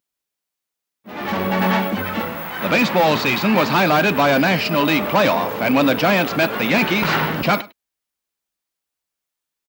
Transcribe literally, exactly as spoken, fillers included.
The baseball season was highlighted by a National League playoff, and when the Giants met the Yankees, Chuck